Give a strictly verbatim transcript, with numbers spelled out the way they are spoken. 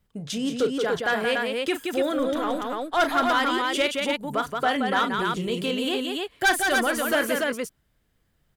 جی تو چاہتا ہے کہ فون اٹھاؤں اور ہماری چیک بک وقت پر نہ بھیجنے کے لیے کسٹمر سروس